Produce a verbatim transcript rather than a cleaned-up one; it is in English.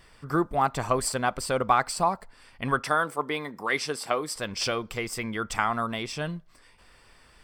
Group want to host an episode of Box Talk in return for being a gracious host and showcasing your town or nation?